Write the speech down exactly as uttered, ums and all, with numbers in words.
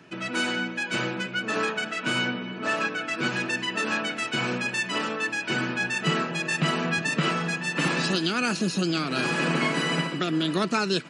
Senyores i senyores, benvingut a Discurs.